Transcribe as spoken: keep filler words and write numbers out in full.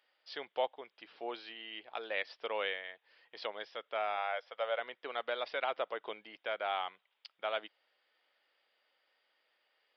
Sì, un po' con tifosi all'estero e insomma è stata, è stata veramente una bella serata, poi condita da, dalla vittoria